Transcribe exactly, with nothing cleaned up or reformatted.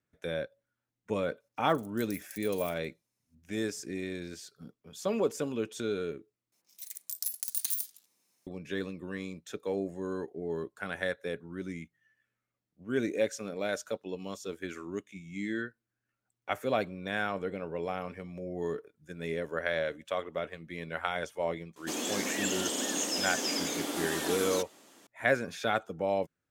that. But I really feel like this is somewhat similar to when Jalen Green took over or kind of had that really, really excellent last couple of months of his rookie year. I feel like now they're going to rely on him more than they ever have. You talked about him being their highest volume three-point shooter, not shooting it very well. Hasn't shot the ball